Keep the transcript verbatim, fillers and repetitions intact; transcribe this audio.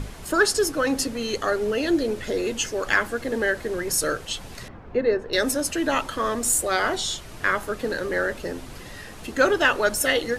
First is going to be our landing page for African American research. It is ancestry dot com slash African American. If you go to that website, you're